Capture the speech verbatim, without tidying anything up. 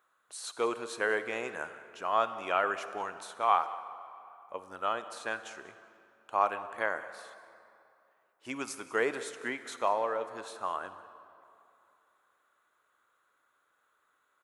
Scotus Erigena, John the Irish-born Scot of the ninth century, taught in Paris. He was the greatest Greek scholar of his time.